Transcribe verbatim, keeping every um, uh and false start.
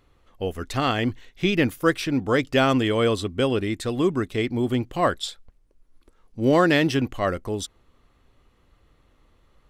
Over time, heat and friction break down the oil's ability to lubricate moving parts. Worn engine particles